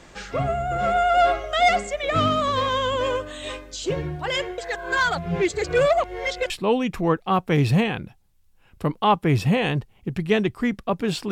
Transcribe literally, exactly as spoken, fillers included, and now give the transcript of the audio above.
Slowly toward Appe's hand. From Appe's hand, it began to creep up his sleeve.